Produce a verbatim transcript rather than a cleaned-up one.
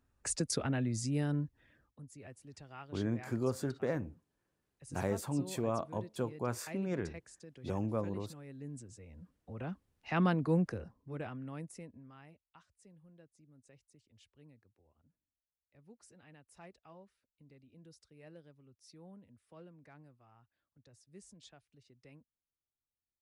Texte zu analysieren und sie als literarische 우리는 Werke 그것을 zu 뺀 나의 성취와 업적과 승리를 영광으로 oder? Hermann Gunkel wurde am neunzehnten Mai achtzehnhundertsiebenundsechzig in Springe geboren. Er wuchs in einer Zeit auf, in der die industrielle Revolution in vollem Gange war und das wissenschaftliche Denken